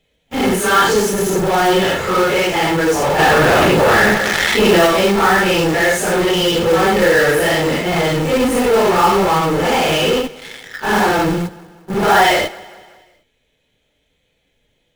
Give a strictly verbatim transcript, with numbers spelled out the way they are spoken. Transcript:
It's not just this one perfect end result that we're going for. You know, in farming, there's so many blunders and, and things that go wrong along the way. Um, but